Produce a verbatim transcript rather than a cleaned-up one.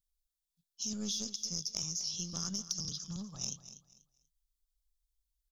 He rejected as he wanted to leave Norway.